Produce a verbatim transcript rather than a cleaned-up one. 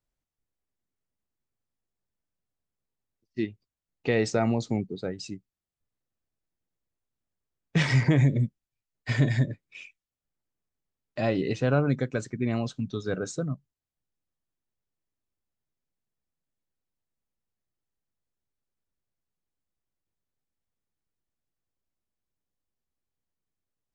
Sí, que ahí estábamos juntos, ahí sí. Ay, esa era la única clase que teníamos juntos, de resto no.